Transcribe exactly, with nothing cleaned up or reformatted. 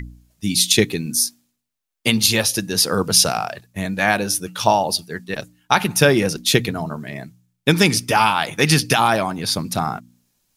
these chickens ingested this herbicide, and that is the cause of their death. I can tell you as a chicken owner, man, them things die. They just die on you sometimes.